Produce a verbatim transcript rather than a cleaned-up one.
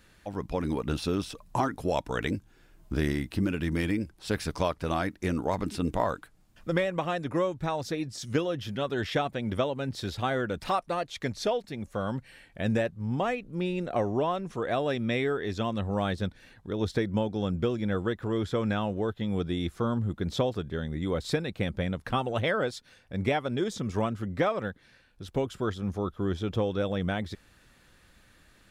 All reporting witnesses aren't cooperating. The community meeting, six o'clock tonight in Robinson Park. The man behind the Grove Palisades Village and other shopping developments has hired a top-notch consulting firm, and that might mean a run for L A mayor is on the horizon. Real estate mogul and billionaire Rick Caruso now working with the firm who consulted during the U S Senate campaign of Kamala Harris and Gavin Newsom's run for governor. The spokesperson for Caruso told L A Magazine.